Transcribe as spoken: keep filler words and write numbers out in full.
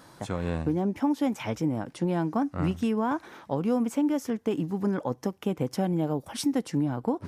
그렇죠, 예. 왜냐하면 평소엔 잘 지내요. 중요한 건 음. 위기와 어려움이 생겼을 때 이 부분을 어떻게 대처하느냐가 훨씬 더 중요하고